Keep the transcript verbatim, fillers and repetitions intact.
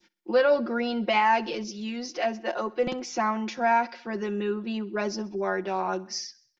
"Little Green Bag" is used as the opening soundtrack for the movie "Reservoir Dogs".